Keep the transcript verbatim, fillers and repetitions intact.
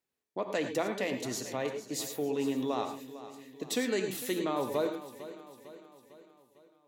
What they don't anticipate is falling in love. The two lead female vocalists